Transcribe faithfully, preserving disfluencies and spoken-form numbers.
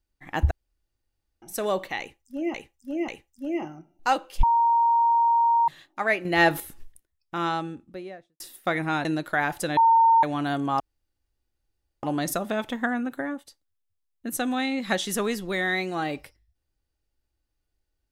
at the so okay. Yeah, yeah, yeah. Okay. All right, Nev. Um, but yeah, she's fucking hot in The Craft, and I, I want to model myself after her in The Craft in some way. How she's always wearing like